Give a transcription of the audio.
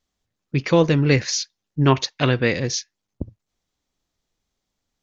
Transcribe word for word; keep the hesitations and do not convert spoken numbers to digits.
We call them lifts, not elevators.